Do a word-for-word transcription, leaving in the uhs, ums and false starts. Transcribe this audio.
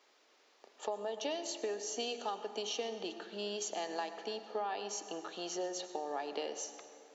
For mergers, we'll see competition decrease and likely price increases for riders.